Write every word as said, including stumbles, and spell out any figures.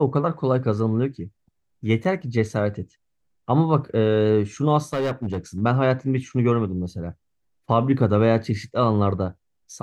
O kadar kolay kazanılıyor ki. Yeter ki cesaret et. Ama bak e, şunu asla yapmayacaksın. Ben hayatımda hiç şunu görmedim mesela. Fabrikada veya çeşitli alanlarda